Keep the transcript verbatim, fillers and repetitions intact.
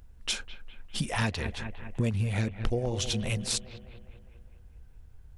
he added when he had paused an instant.